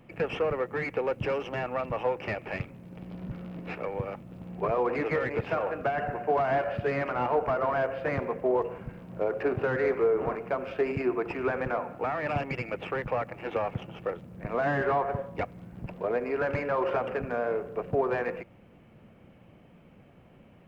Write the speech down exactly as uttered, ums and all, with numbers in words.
They've sort of agreed to let Joe's man run the whole campaign. So, uh... Well, will you give me something back before I have to see him, and I hope I don't have to see him before uh, two thirty but when he comes to see you, but you let me know. Larry and I are meeting him at three o'clock in his office, Mister President. In Larry's office? Yep. Well, then you let me know something uh, before then if you...